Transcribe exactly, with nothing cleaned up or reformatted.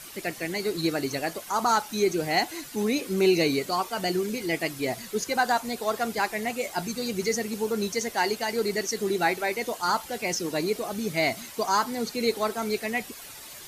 से कट करना है जो ये वाली जगह। तो अब आपकी ये जो है पूरी मिल गई है, तो आपका बैलून भी लटक गया है। उसके बाद आपने एक और काम क्या करना है कि अभी तो ये विजय सर की फोटो नीचे से काली काली और इधर से थोड़ी व्हाइट व्हाइट है, तो आपका कैसे होगा, ये तो अभी है, तो आपने उसके लिए एक और काम ये करना है,